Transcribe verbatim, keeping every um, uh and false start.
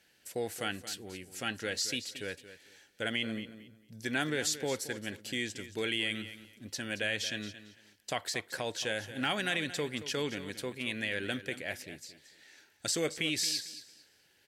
forefront or front row seat to it. But I mean, the number of sports that have been accused of bullying, intimidation, toxic culture, and now we're not even talking children, we're talking in their Olympic athletes. I saw a piece